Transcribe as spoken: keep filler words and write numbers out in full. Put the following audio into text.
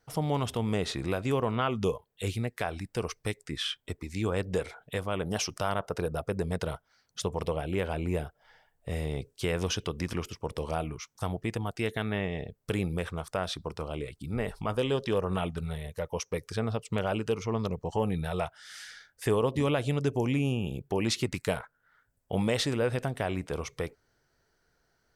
σταθώ μόνο στο Μέση. Δηλαδή ο Ρονάλντο έγινε καλύτερος παίκτης επειδή ο Έντερ έβαλε μια σουτάρα από τα τριάντα πέντε μέτρα στο Πορτογαλία-Γαλλία ε, και έδωσε τον τίτλο στους Πορτογάλους. Θα μου πείτε, μα τι έκανε πριν μέχρι να φτάσει η Πορτογαλία εκεί. Ναι, μα δεν λέω ότι ο Ρονάλντο είναι κακός παίκτης. Ένας από τους μεγαλύτερους όλων των εποχών είναι, αλλά θεωρώ ότι όλα γίνονται πολύ, πολύ σχετικά. Ο Μέση δηλαδή θα ήταν καλύτερος παίκτης